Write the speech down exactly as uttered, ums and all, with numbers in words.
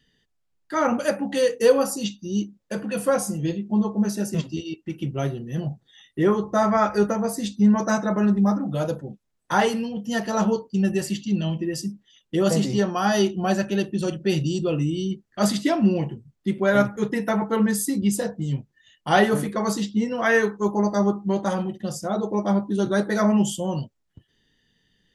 Caramba, é porque eu assisti, é porque foi assim, veja, quando eu comecei a Hum. assistir Peaky Blinders mesmo, eu tava, eu tava assistindo, mas eu tava trabalhando de madrugada, pô. Aí não tinha aquela rotina de assistir, não, entendeu? Assim, eu assistia Entendi. mais, mais aquele episódio perdido ali. Eu assistia muito. Tipo, era, Entendi. eu tentava pelo menos seguir certinho. Aí eu Entendi. ficava assistindo, aí eu, eu colocava, eu tava muito cansado, eu colocava o episódio lá e pegava no sono.